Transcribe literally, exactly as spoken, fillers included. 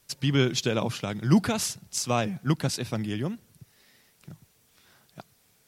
Bibelstelle aufschlagen. Lukas zwei, Lukas Evangelium. Genau. Ja.